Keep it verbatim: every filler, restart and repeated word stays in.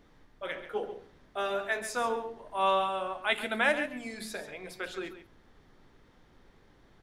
Okay, cool. Uh, and so uh, I can imagine you saying, especially